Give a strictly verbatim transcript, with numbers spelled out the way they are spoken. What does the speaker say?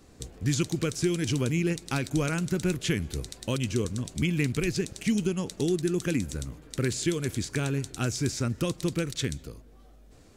Disoccupazione giovanile al quaranta per cento. Ogni giorno mille imprese chiudono o delocalizzano. Pressione fiscale al sessantotto per cento.